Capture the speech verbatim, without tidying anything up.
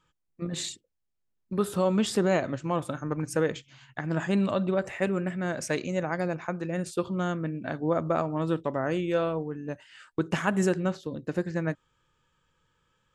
مش بص، هو مش سباق، مش ماراثون، احنا ما بنتسابقش. احنا رايحين نقضي وقت حلو، ان احنا سايقين العجله لحد العين السخنه، من اجواء بقى ومناظر طبيعيه وال... والتحدي ذات نفسه، انت فكره انك